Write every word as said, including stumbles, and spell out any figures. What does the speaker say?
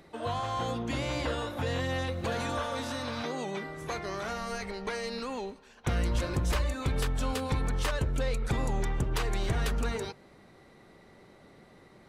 Won't be a victim. Why you always in the mood? Fuck around like I'm brand new. I ain't tryna tell you what to do, but try to play cool. Baby, I ain't playing.